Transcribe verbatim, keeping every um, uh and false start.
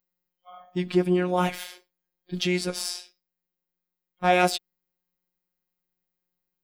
You've given your life to Jesus. I ask you